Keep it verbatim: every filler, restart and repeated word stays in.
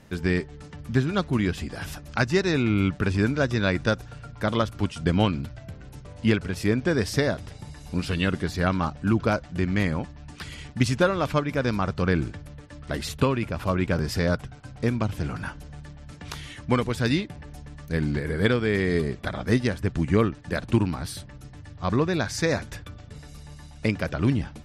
Desde, desde una curiosidad. Ayer el presidente de la Generalitat, Carles Puigdemont, y el presidente de SEAT, un señor que se llama Luca De Meo, visitaron la fábrica de Martorell, la histórica fábrica de SEAT en Barcelona. Bueno, pues allí, el heredero de Tarradellas, de Pujol, de Artur Mas, habló de la SEAT en Cataluña.